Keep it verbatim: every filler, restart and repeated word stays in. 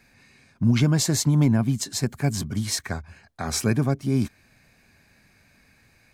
Můžeme se s nimi navíc setkat zblízka a sledovat jejich